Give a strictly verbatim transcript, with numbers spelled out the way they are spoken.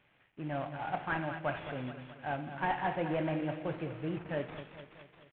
you know, a final question. Um, as a Yemeni, of course, you've researched